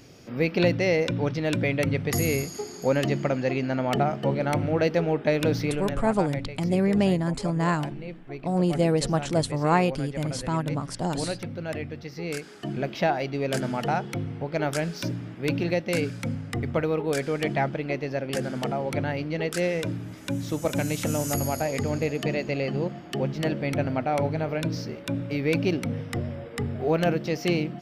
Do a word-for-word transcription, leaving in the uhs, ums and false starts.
Vehicle అయితే original paint అని చెప్పేసి ఓనర్ చెప్పడం జరిగిందన్నమాట. ఓకేనా, మూడైతే మూడు టైర్లు seal prevalent and they remain until now. Only there is much less variety than is found amongst us. Owner చెప్తున్న రేట్ వచ్చేసి లక్ష ఐదు వేలు అన్నమాట. ఓకేనా ఫ్రెండ్స్, వెహికల్కి అయితే ఇప్పటి వరకు ఎటువంటి ట్యాంపరింగ్ అయితే జరగలేదన్నమాట. ఓకేనా, ఇంజిన్ అయితే సూపర్ కండిషన్లో ఉందన్నమాట, ఎటువంటి రిపేర్ అయితే లేదు, ఒరిజినల్ పెయింట్ అనమాట. ఓకేనా ఫ్రెండ్స్, ఈ వెహికల్ ఓనర్ వచ్చేసి